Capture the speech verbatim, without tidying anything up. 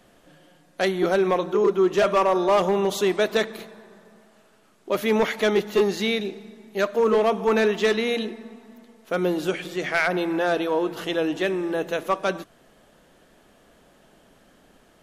أيها المردود جبر الله مصيبتك. وفي محكم التنزيل يقول ربنا الجليل: فمن زحزح عن النار وأدخل الجنة فقد